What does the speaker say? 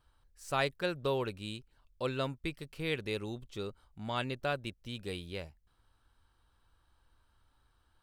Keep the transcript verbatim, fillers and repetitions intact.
Cycle दौड़ गी Olympic खेढ दे रूप च मानता दित्ती गेई ऐ।